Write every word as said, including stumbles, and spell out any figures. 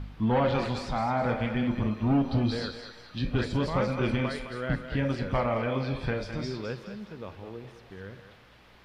lojas no Saara vendendo produtos, de pessoas fazendo eventos pequenos e paralelos e festas.